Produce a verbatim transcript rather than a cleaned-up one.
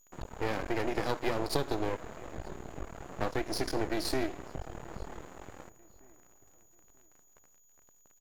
Yeah, I think I need to help you out with something there. I'll take the six hundred B C.